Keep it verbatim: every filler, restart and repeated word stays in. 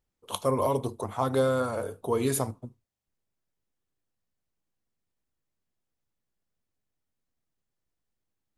تختار الارض تكون حاجه كويسه.